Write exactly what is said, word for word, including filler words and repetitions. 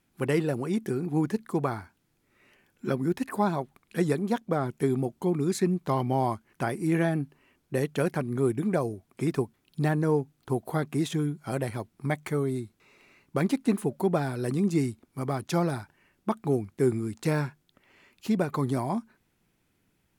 Và đây là một ý tưởng vui thích của bà. Lòng yêu thích khoa học đã dẫn dắt bà từ một cô nữ sinh tò mò tại Iran để trở thành người đứng đầu kỹ thuật nano thuộc khoa kỹ sư ở Đại học Macquarie. Bản chất chinh phục của bà là những gì mà bà cho là bắt nguồn từ người cha. Khi bà còn nhỏ,